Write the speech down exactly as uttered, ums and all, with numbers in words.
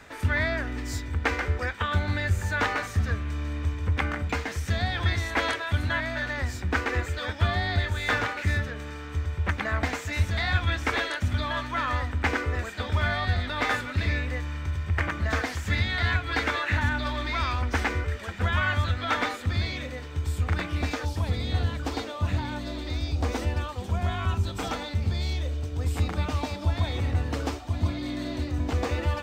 Friends, we're all misunderstood. They say we stand for nothing. That's the way we understood. Now we see everything that's going wrong with the world and those who lead it. Now we see everything that's going wrong with the world and those who lead it. So we keep away like we don't have to be. Waiting on the world to beat it. We keep on waiting, waiting, waiting on.